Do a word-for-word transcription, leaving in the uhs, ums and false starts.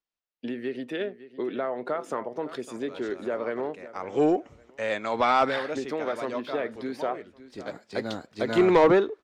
Les vérités, oh, là encore, c'est important de préciser qu'il y a vraiment... Algú eh, no va a veure si Mettons, on va cada allò simplifier que avec agafo deux un ça. mòbil. Quina, quina, Quin quina... mòbil?